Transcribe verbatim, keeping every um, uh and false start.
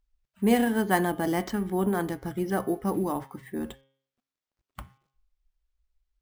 Mehrere seiner Ballette wurden an der Pariser Oper uraufgeführt.